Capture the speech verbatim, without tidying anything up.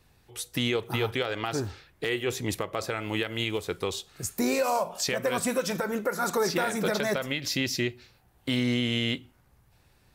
Tío, tío, Ajá. tío. Además, sí. ellos y mis papás eran muy amigos, entonces... Pues ¡tío! Siempre, ya tengo ciento ochenta mil personas conectadas a internet. ciento ochenta mil, sí, sí. Y,